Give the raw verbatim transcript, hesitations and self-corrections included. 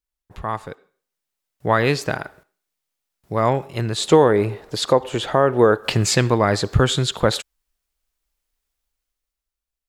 profit. Why is that? Well, in the story, the sculptor's hard work can symbolize a person's quest